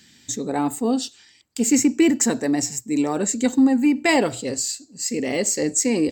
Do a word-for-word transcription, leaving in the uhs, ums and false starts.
δημοσιογράφος και εσείς υπήρξατε μέσα στην τηλεόραση και έχουμε δει υπέροχες σειρές, έτσι.